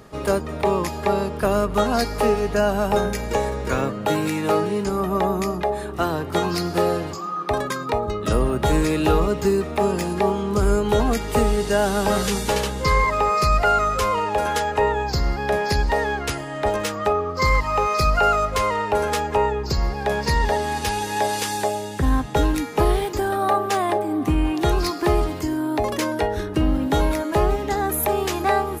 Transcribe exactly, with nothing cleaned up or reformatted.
तत्पोप का बात दा कापिरोनो आगुंद लोद लोद पनुम मोत दा